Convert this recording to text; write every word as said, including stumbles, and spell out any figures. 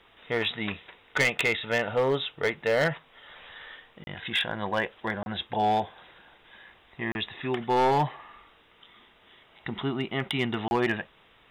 Here's the crankcase vent hose right there. And if you shine the light right on this bowl, here's the fuel bowl, completely empty and devoid of